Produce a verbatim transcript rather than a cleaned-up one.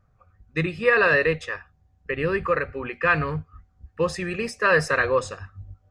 Dirigía la Derecha, periódico republicano posibilista de Zaragoza.